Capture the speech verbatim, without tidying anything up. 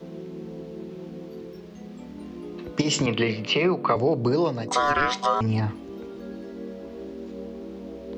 Песни для детей, у кого было на день рождения.